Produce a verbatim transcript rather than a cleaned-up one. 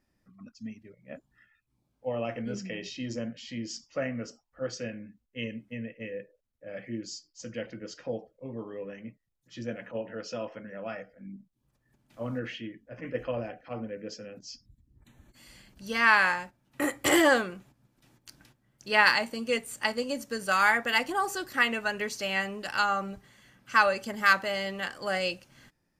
It's me doing it. Or like in this mm-hmm. case, she's in, she's playing this person in, in it uh, who's subject to this cult overruling. She's in a cult herself in real life. And I wonder if she, I think they call that cognitive dissonance. Yeah. Yeah, I think it's I think it's bizarre, but I can also kind of understand um, how it can happen. Like,